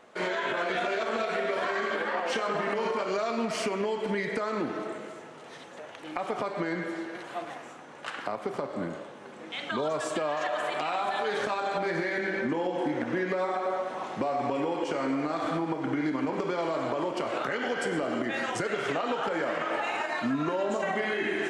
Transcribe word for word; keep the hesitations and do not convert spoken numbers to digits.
ואני חייב להגיד לכם שהמדינות הללו שונות מאיתנו. אף אחת מהן, אף אחת מהן לא עשתה, אף אחת מהן לא הגבילה בהגבלות שאנחנו מגבילים. אני לא מדבר על ההגבלות שאתם רוצים להגביל, זה בכלל לא קיים. לא מגבילים.